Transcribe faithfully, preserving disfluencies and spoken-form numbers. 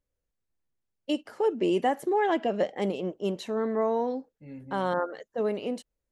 It could be. That's more like of a an an interim role. Mhm. Um, so an interim